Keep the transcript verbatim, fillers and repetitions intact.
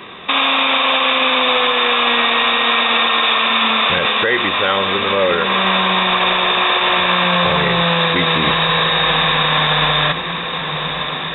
That scrapey sounds in the motor.